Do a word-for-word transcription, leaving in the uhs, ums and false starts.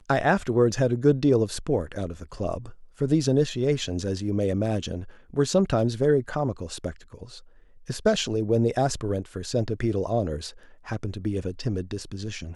I afterwards had a good deal of sport out of the club, for these initiations, as you may imagine, were sometimes very comical spectacles, especially when the aspirant for centipedal honors happened to be of a timid disposition.